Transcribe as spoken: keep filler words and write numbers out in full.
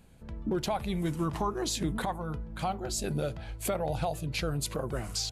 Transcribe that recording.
We're talking with reporters who cover Congress and the federal health insurance programs.